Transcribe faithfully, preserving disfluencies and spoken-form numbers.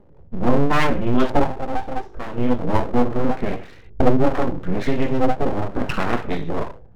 বন্যায় নিরাপদ স্থানীয় ভবনগুলোকে এরকম ভেসে যেতে মতো খারাপ হয়ে যাওয়া